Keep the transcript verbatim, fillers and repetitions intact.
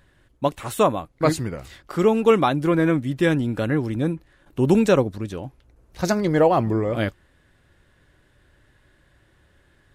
막 다 쏴 막. 맞습니다. 그, 그런 걸 만들어내는 위대한 인간을 우리는 노동자라고 부르죠. 사장님이라고 안 불러요? 네.